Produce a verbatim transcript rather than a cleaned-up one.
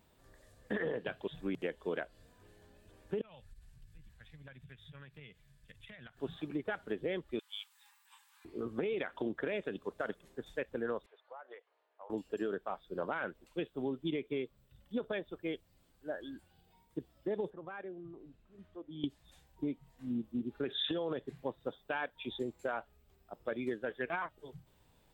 da costruire ancora. Però vedi, facevi la riflessione te, cioè, c'è la possibilità per esempio di, vera, concreta, di portare tutte e sette le nostre squadre a un ulteriore passo in avanti. Questo vuol dire che io penso che, la, che devo trovare un, un punto di, di, di riflessione che possa starci senza apparire esagerato,